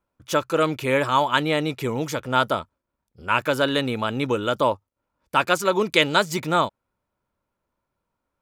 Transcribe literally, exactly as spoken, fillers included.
चक्रम खेळ हांव आनी आनी खेळूंक शकना आतां. नाका जाल्ल्या नेमांनी भरला तो. ताकाच लागून केन्नाच जिखना हांव.